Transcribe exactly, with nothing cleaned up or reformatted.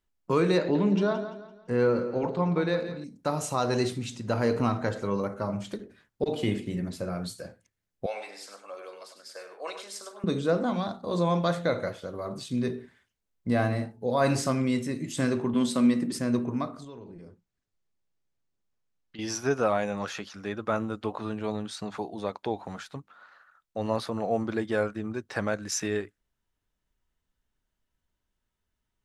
Böyle olunca e, ortam böyle bir daha sadeleşmişti. Daha yakın arkadaşlar olarak kalmıştık. O keyifliydi mesela bizde. on birinci sınıfın öyle olmasının sebebi. on ikinci sınıfın da güzeldi ama o zaman başka arkadaşlar vardı. Şimdi yani o aynı samimiyeti üç senede kurduğunuz samimiyeti bir senede kurmak zor oluyor. Bizde de aynen o şekildeydi. Ben de dokuzuncu onuncu sınıfı uzakta okumuştum. Ondan sonra on bire geldiğimde temel liseye